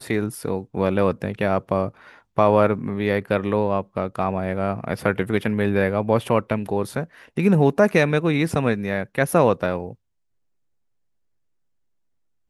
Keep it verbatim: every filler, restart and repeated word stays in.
Sales वाले होते हैं कि आप पावर बीआई कर लो, आपका काम आएगा, सर्टिफिकेशन मिल जाएगा, बहुत शॉर्ट टर्म कोर्स है। लेकिन होता क्या है, मेरे को ये समझ नहीं आया कैसा होता है वो।